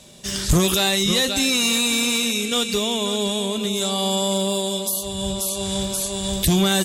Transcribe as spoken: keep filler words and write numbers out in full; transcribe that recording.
رقیه دین و دنیا تو